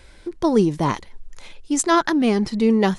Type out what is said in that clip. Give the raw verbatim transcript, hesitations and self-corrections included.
Believe that. He's not a man to do nothing.